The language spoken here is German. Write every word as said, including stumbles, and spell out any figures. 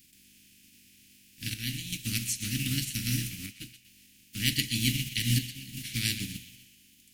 Der Rallye war zweimal verheiratet, beide Ehen endeten in Scheidungen.